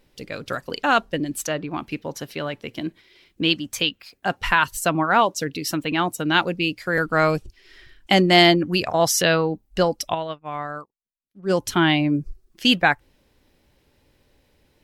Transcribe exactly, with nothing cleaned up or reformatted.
to go directly up. And instead, you want people to feel like they can maybe take a path somewhere else or do something else. And that would be career growth. And then we also built all of our real-time feedback